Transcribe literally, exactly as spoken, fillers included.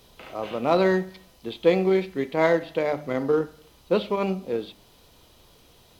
of another distinguished retired staff member. This one is